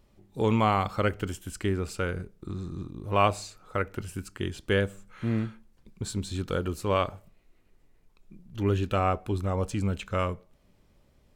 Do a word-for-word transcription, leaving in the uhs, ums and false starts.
On má charakteristický zase hlas, charakteristický zpěv. Hmm. Myslím si, že to je docela důležitá poznávací značka